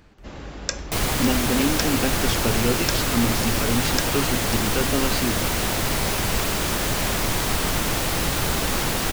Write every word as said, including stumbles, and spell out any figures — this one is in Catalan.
Mantenim contactes periòdics amb els diferents sectors d'activitat de la ciutat.